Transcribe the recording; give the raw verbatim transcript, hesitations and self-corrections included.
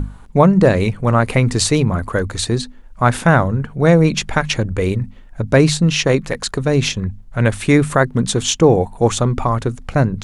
One day, when I came to see my crocuses, I found, where each patch had been, a basin-shaped excavation and a few fragments of stalk or some part of the plant.